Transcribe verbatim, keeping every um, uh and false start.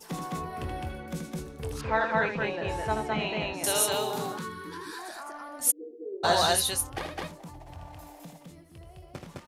Heartbreaking that something so... I was just...